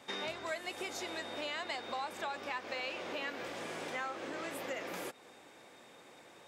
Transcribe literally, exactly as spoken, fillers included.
Hey, we're in the kitchen with Pam at Lost Dog Cafe. Pam, now who is this?